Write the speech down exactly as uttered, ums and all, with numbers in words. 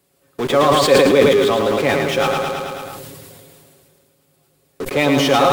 which are offset wedges on the camshaft. The camshaft